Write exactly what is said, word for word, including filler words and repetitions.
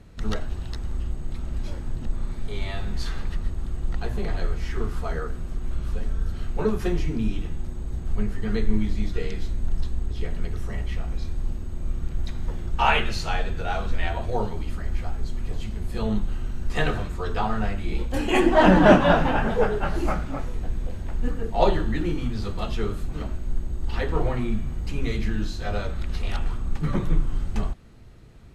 Direct. And I think I have a surefire thing. One of the things you need when if you're going to make movies these days is you have to make a franchise. I decided that I was going to have a horror movie franchise because you can film ten of them for a dollar ninety-eight. All you really need is a bunch of you know, hyper horny teenagers at a camp.